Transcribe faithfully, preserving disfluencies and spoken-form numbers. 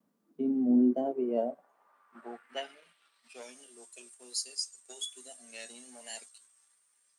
In Moldavia, Bogdan joined local forces opposed to the Hungarian monarchy.